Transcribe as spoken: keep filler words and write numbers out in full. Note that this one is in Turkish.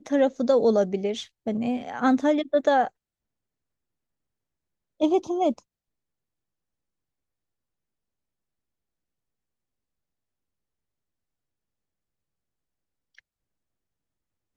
tarafı da olabilir. Hani Antalya'da da evet, evet.